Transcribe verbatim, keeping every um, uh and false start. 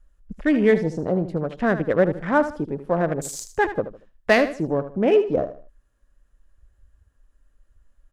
Three years isn't any too much time to get ready for housekeeping before having a speck of fancy work made yet.